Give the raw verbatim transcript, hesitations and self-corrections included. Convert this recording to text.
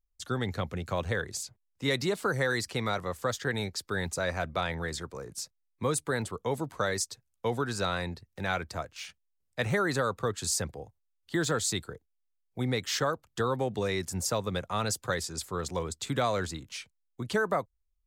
grooming company called Harry's. The idea for Harry's came out of a frustrating experience I had buying razor blades. Most brands were overpriced, overdesigned, and out of touch. At Harry's, our approach is simple. Here's our secret. We make sharp, durable blades and sell them at honest prices for as low as two dollars each. We care about